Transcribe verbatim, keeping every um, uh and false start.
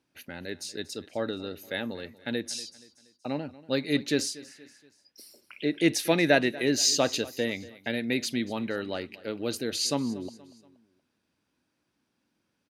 Man, it's it's a part of the family, and it's I don't know, like, it just it it's funny that it is such a thing, and it makes me wonder, like, uh, was there some l